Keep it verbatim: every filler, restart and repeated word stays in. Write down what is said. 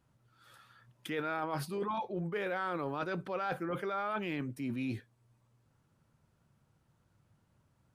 que nada más duró un verano, una temporada, creo que la daban en M T V.